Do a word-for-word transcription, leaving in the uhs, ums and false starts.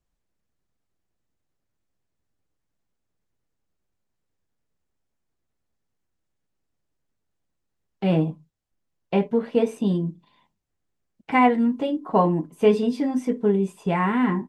É, é porque assim, cara, não tem como. Se a gente não se policiar,